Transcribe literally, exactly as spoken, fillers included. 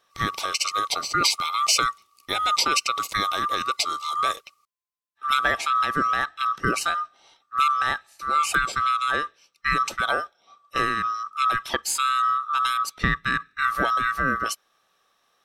He encased his notes on fish spelling, so I'm interested to find out how the two of you met. We've actually never met in person. We met through social media and Twitter. Um, and I kept saying, my name's Pepe, you've what I've always